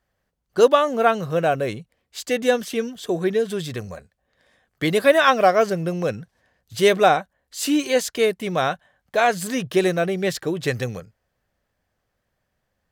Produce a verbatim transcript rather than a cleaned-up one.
गोबां रां होनानै स्टेडियामसिम सौहैनो जुजिदोंमोन, बेनिखायनो आं रागा जोंदोंमोन जेब्ला सि एस के टीमआ गाज्रि गेलेनानै मेचखौ जेनदोंमोन!